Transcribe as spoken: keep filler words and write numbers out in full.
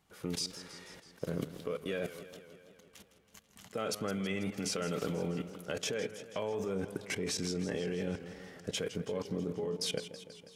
Um, but yeah, that's my main concern at the moment. I checked all the, the traces in the area. I checked the bottom of the boards, checked